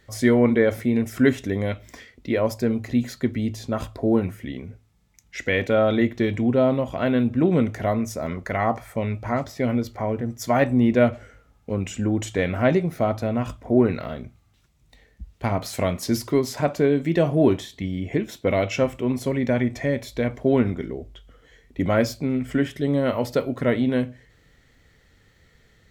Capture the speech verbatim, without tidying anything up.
der vielen Flüchtlinge, die aus dem Kriegsgebiet nach Polen fliehen. Später legte Duda noch einen Blumenkranz am Grab von Papst Johannes Paul der Zweite. nieder und lud den Heiligen Vater nach Polen ein. Papst Franziskus hatte wiederholt die Hilfsbereitschaft und Solidarität der Polen gelobt. Die meisten Flüchtlinge aus der Ukraine